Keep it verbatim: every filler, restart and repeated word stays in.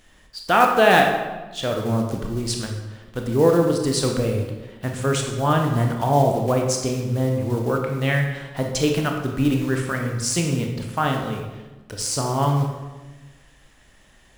"Stop that!" shouted one of the policemen, but the order was disobeyed, and first one and then all the white-stained men who were working there had taken up the beating refrain, singing it defiantly, the song